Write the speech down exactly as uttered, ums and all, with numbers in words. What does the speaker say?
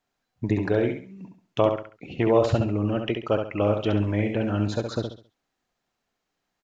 The guy thought he was a lunatic at large and made an unsuccessful